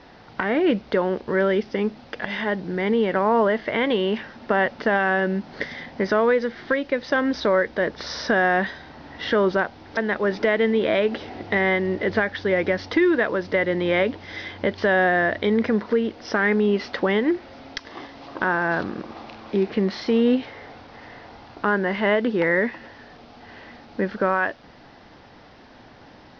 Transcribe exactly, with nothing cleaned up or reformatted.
I don't really think I had many at all, if any, but um, there's always a freak of some sort that's uh, shows up. One that was dead in the egg, and it's actually, I guess, two that was dead in the egg. It's a incomplete Siamese twin. Um, you can see on the head here, we've got